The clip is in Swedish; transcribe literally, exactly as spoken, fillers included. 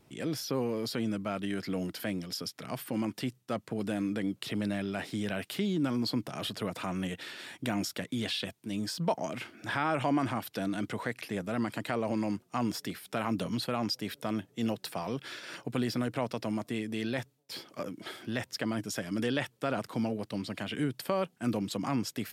Dels så, så innebär det ju ett långt fängelsestraff. Om man tittar på den, den kriminella hierarkin eller något sånt där, så tror jag att han är ganska ersättningsbar. Här har man haft en, en projektledare, man kan kalla honom anstiftare. Han döms för anstiftan i något fall. Och polisen har ju pratat om att det, det är lätt lätt ska man inte säga, men det är lättare att komma åt de som kanske utför än de som anstiftar.